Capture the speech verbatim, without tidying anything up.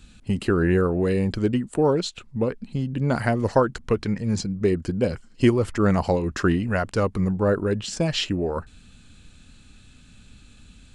He carried her away into the deep forest, but he did not have the heart to put an innocent babe to death. He left her in a hollow tree, wrapped up in the bright red sash she wore.